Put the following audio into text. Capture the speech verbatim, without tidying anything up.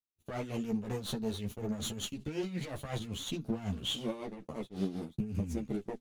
Vale a lembrança das informações que tem, já fazem uns cinco anos. Já, já faz, uhum. Sempre